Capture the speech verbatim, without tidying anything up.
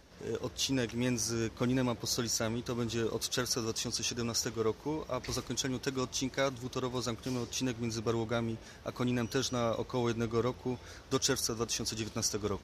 Odcinek między Koninem a Appostolicami to będzie od czerwca dwa tysiące siedemnastego roku, a po zakończeniu tego odcinka dwutorowo zamkniemy odcinek między Barłogami a Koninem też na około jednego roku do czerwca dwa tysiące dziewiętnastego roku.